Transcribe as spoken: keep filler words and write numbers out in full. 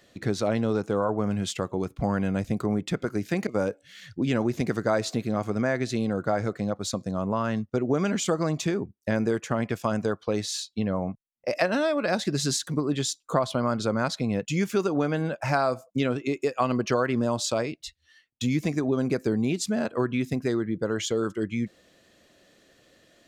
because I know that there are women who struggle with porn. And I think when we typically think of it, you know, we think of a guy sneaking off with a magazine or a guy hooking up with something online, but women are struggling too. And they're trying to find their place, you know. And I would ask you, this is completely just crossed my mind as I'm asking it. Do you feel that women have, you know, it, it, on a majority male site, do you think that women get their needs met, or do you think they would be better served, or do you